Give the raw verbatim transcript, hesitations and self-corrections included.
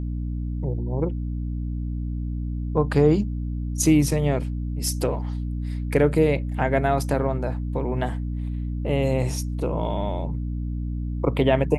Por- Ok, sí, señor. Listo. Creo que ha ganado esta ronda por una. Esto, porque ya me tengo